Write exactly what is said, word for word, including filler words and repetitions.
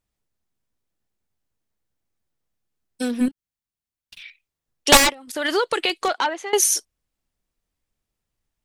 Ujú. Claro, sobre todo porque hay co a veces